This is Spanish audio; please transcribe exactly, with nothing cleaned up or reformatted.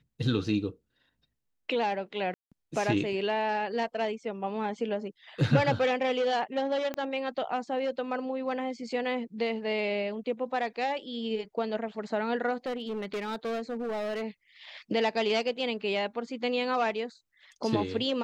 lo sigo. Claro, claro, para Sí, seguir la, la tradición, vamos a decirlo así. Bueno, pero en realidad los Dodgers también ha, to- ha sabido tomar muy buenas decisiones desde un tiempo para acá y cuando reforzaron el roster y metieron a todos esos jugadores de la calidad que tienen, que ya de por sí tenían a varios, como sí, Freeman